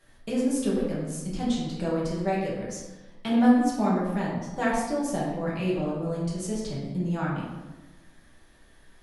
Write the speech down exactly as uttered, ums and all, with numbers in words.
It is Mister Wickham's intention to go into the regulars, and among his former friends there are still some who are able and willing to assist him in the army.